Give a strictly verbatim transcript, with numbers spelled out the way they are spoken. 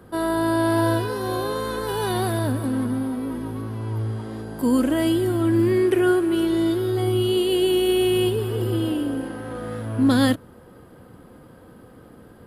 குறையொன்றுமில்லை மற